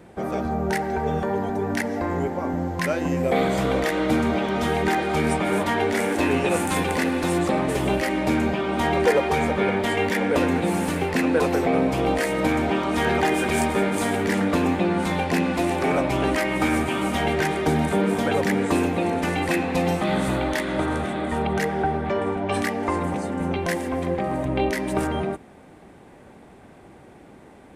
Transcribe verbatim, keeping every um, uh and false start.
Là, il a